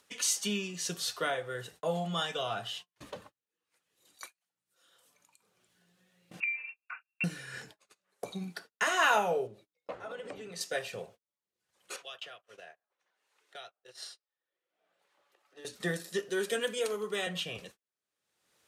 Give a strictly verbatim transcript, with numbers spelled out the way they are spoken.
sixty subscribers. Oh my gosh. Ow! I'm gonna be doing a special. Watch out for that. Got this. There's, there's, there's gonna be a rubber band chain.